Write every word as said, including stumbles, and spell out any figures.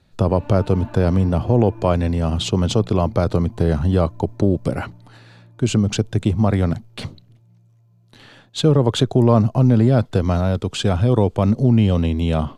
Vastaava päätoimittaja Minna Holopainen ja Suomen Sotilaan päätoimittaja Jaakko Puuperä. Kysymykset teki Marjo Näkki. Seuraavaksi kuullaan Anneli Jäätteenmäen ajatuksia Euroopan unionin ja